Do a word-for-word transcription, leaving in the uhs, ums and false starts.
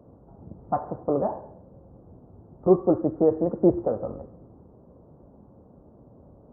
సక్సెస్ఫుల్గా ఫ్రూట్ఫుల్ సిచ్యువేషన్కి తీసుకెళ్తుంది.